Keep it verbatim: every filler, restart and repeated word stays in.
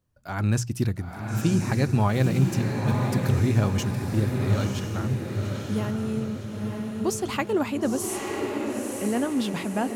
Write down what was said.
عن ناس كتيرة جدًا. في حاجات معيّنة أنتِ بتكرهيها أو مش بتحبيها في الAI بشكل عام؟ يعني بُص الحاجة الوحيدة بس اللي أنا مش باحبها